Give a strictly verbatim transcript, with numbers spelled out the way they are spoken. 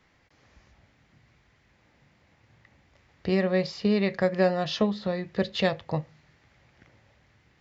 первая серия когда нашел свою перчатку